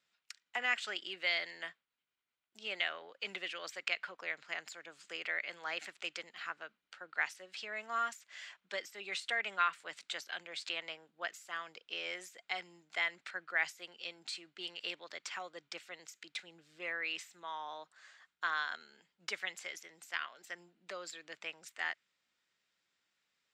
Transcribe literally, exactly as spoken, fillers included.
And actually even, you know, individuals that get cochlear implants sort of later in life if they didn't have a progressive hearing loss. But so you're starting off with just understanding what sound is and then progressing into being able to tell the difference between very small um, differences in sounds. And those are the things that